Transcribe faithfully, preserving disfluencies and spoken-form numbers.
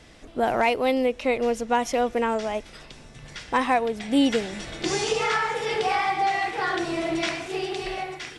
But right when the curtain was about to open, I was like, my heart was beating. We are together, community.